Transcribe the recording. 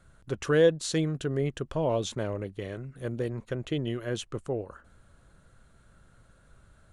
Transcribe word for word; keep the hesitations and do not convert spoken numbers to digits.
The tread seemed to me to pause now and again, and then continue as before.